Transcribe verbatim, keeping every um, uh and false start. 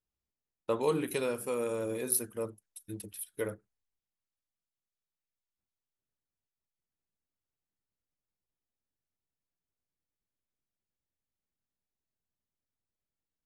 طب قول لي كده، ف- ايه الذكريات اللي انت بتفتكرها؟